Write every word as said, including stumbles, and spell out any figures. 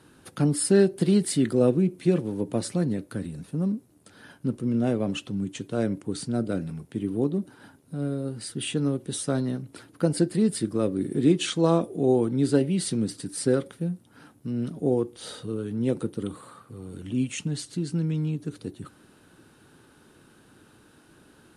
В конце третьей главы первого послания к Коринфянам, напоминаю вам, что мы читаем по синодальному переводу э, Священного Писания, в конце третьей главы речь шла о независимости церкви э, от э, некоторых э, личностей знаменитых, таких